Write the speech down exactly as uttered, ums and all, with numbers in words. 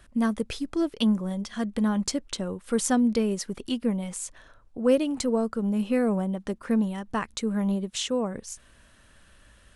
Now the people of England had been on tiptoe for some days with eagerness, waiting to welcome the heroine of the Crimea back to her native shores.